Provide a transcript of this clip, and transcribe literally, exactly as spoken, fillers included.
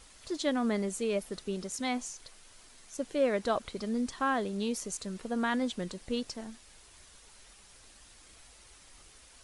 The gentleman Ezias had been dismissed. Sophia adopted an entirely new system for the management of Peter.